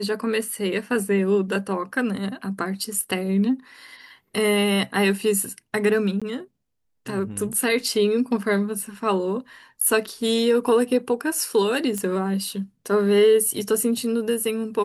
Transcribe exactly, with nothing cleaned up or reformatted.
Já comecei a fazer o da toca, né? A parte externa. É, aí eu fiz a graminha, tá tudo Uhum. certinho, conforme você falou. Só que eu coloquei poucas flores, eu acho. Talvez. E tô sentindo o desenho um